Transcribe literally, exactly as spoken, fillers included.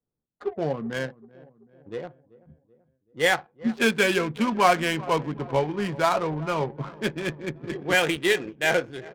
Come on, man. Yeah. Yeah. You said that, yo, Tupac ain't fuck with the police. I don't know. Well, he didn't. That was